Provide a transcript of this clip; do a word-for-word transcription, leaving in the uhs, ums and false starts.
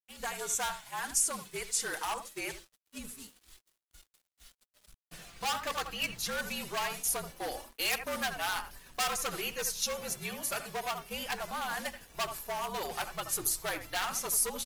dahil sa handsome picture outfit T V. Mga kapatid, Jervy Wrightson po, eto na nga. Para sa latest showbiz news at iba pang kay-alaman, mag-follow at mag-subscribe na sa social